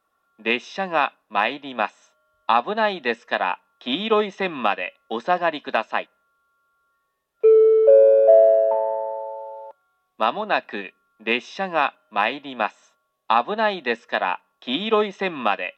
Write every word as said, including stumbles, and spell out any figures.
列車が参ります。危ないですから黄色い線までお下がりください。まもなく列車が参ります。危ないですから黄色い線まで